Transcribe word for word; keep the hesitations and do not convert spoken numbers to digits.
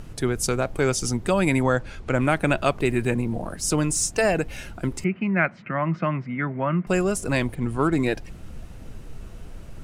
to it, so that playlist isn't going anywhere, but I'm not going to update it anymore. So instead, I'm taking that Strong Songs Year One playlist and I am converting it